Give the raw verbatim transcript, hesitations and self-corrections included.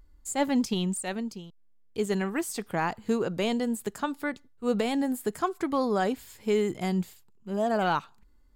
seventeen seventeen is an aristocrat who abandons the comfort, who abandons the comfortable life his and blah, blah, blah.